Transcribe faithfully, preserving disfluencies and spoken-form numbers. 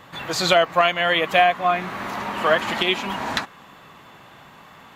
This is our primary attack line for extrication.